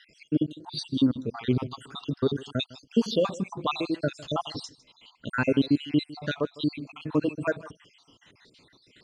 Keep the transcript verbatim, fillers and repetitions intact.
não tô conseguindo, cara, eu já tô ficando doido, né? Por sorte, meu pai das classes, aí acaba que quando ele vai